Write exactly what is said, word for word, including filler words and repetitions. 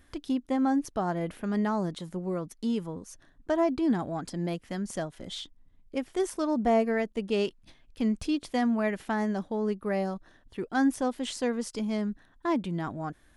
to keep them unspotted from a knowledge of the world's evils, but I do not want to make them selfish. If this little beggar at the gate can teach them where to find the Holy Grail through unselfish service to him, I do not want